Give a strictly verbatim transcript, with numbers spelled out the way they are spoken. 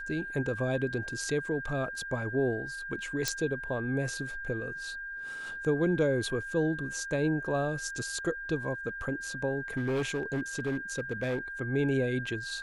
and divided into several parts by walls which rested upon massive pillars. The windows were filled with stained glass descriptive of the principal commercial incidents of the bank for many ages.